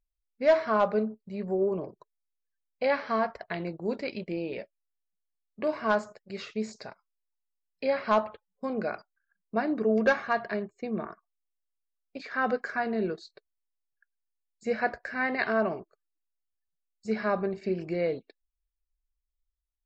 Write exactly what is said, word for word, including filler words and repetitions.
Wir haben die Wohnung. Er hat eine gute Idee. Du hast Geschwister. Ihr habt Hunger. Mein Bruder hat ein Zimmer. Ich habe keine Lust. Sie hat keine Ahnung. Sie haben viel Geld.